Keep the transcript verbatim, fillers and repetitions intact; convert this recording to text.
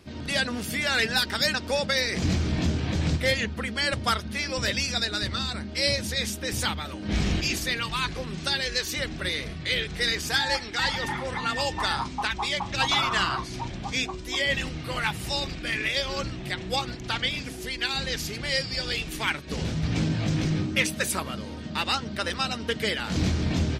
de anunciar en la cadena COPE que el primer partido de Liga de la de Mar es este sábado. Y se lo va a contar el de siempre, el que le salen gallos por la boca, también gallinas. Y tiene un corazón de león que aguanta mil finales y medio de infarto. Este sábado, Abanca de Mar Antequera.